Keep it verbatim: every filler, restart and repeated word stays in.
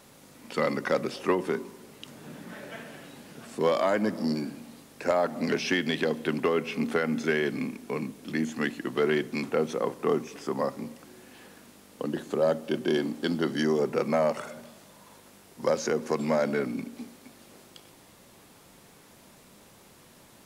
zu einer Katastrophe. Vor einigen Tagen erschien ich auf dem deutschen Fernsehen und ließ mich überreden, das auf Deutsch zu machen. Und ich fragte den Interviewer danach, was er von meinen